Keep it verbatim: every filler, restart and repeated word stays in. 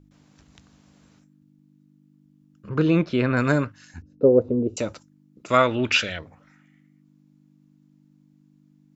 Блинки эн эн эн сто восемьдесят два лучшее.